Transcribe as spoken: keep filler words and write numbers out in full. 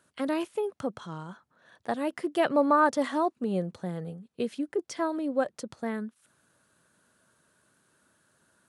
And I think, Papa, that I could get Mama to help me in planning if you could tell me what to plan.